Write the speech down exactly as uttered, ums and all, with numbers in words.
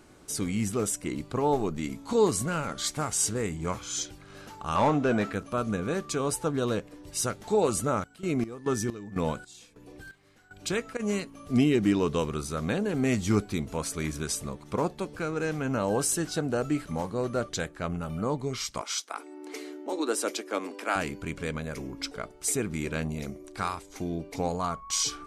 su izlaske i provodi, ko zna šta sve još. A onda nekad padne veče ostavljale sa ko zna kim i odlazile u noć. Čekanje nije bilo dobro za mene, međutim, posle izvesnog protoka vremena osjećam da bih mogao da čekam na mnogo štošta. Mogu da sačekam kraj pripremanja ručka, serviranje, kafu, kolač,